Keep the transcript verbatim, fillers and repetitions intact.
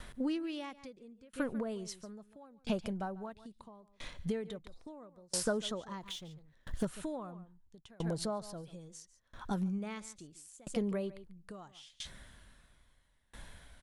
We reacted in different ways from the form taken by what he called their deplorable social action. The form, the term was also his, of nasty, second-rate gush.